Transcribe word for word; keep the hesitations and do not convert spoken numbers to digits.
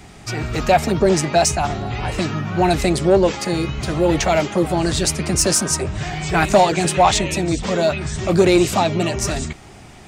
It definitely brings the best out of them. I think one of the things we'll look to, to really try to improve on is just the consistency. And I thought against Washington we put a, a good eighty-five minutes in.